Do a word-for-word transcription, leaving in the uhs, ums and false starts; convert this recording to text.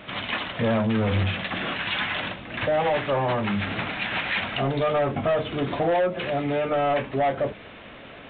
Yeah, I'm ready. Channels on. I'm going to press record and then uh, like a